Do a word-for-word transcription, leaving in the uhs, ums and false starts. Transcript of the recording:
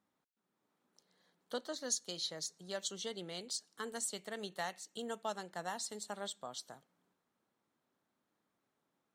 Totes les queixes i els suggeriments han de ser tramitats i no poden quedar sense resposta.